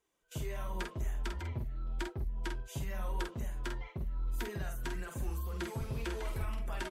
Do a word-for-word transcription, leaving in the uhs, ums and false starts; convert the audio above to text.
Shareholder, shareholder. Fellas, in a phone, so you